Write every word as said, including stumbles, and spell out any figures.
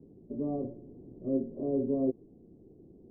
of, uh, of, of uh,